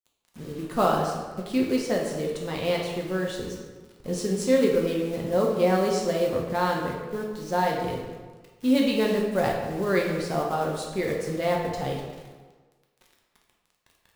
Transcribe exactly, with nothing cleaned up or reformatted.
And because, acutely sensitive to my aunt's reverses, and sincerely believing that no galley slave or convict worked as I did, he had begun to fret and worry himself out of spirits and appetite.